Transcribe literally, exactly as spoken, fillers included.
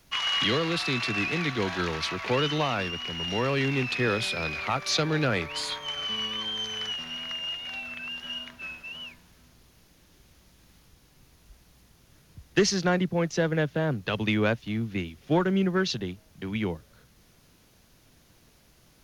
You're listening to the Indigo Girls, recorded live at the Memorial Union Terrace on hot summer nights. This is ninety point seven F M, W F U V, Fordham University, New York.